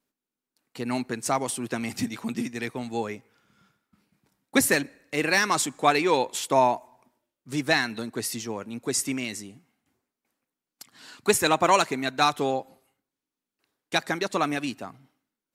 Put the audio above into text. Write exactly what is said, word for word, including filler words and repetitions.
che non pensavo assolutamente di condividere con voi. Questo è il rema sul quale io sto vivendo in questi giorni, in questi mesi. Questa è la parola che mi ha dato, che ha cambiato la mia vita.